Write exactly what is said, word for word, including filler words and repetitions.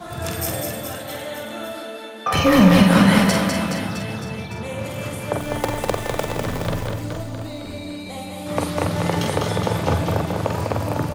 Pyramid on it.